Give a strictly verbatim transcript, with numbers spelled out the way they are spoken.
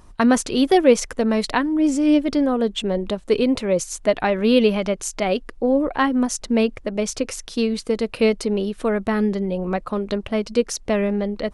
I must either risk the most unreserved acknowledgement of the interests that I really had at stake, or I must make the best excuse that occurred to me for abandoning my contemplated experiment at